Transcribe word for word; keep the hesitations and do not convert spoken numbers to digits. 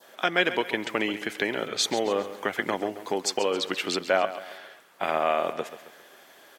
I made a book in twenty fifteen, a smaller graphic novel called Swallows, which was about uh, the